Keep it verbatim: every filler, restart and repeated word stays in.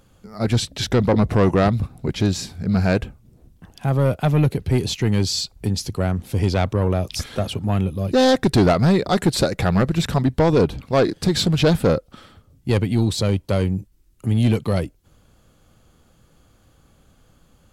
I just just going by my program, which is in my head. Have a have a look at Peter Stringer's Instagram for his ab rollouts. That's what mine look like. Yeah, I could do that, mate. I could set a camera, but just can't be bothered. Like, it takes so much effort. Yeah, but you also don't. I mean, you look great.